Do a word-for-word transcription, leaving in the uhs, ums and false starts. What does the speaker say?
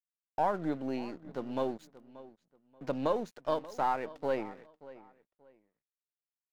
arguably the most, the most upsided player